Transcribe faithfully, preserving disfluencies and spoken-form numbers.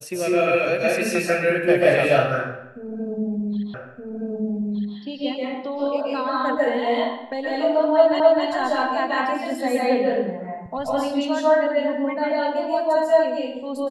अस्सी वाला रखता है कि सिक्स हंड्रेड पैकेज आता है। ठीक है, तो एक काम करते हैं, पहले तो हम अपना जाके पैकेज डिसाइड करते हैं और स्क्रीनशॉट ग्रुप में डाल देंगे व्हाट्सएप के, तो